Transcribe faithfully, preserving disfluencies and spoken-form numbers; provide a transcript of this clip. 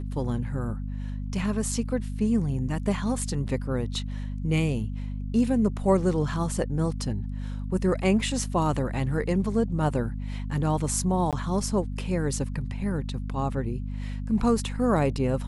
hopeful in her, to have a secret feeling that the Helston vicarage, nay, even the poor little house at Milton, with her anxious father and her invalid mother, and all the small household cares of comparative poverty, composed her idea of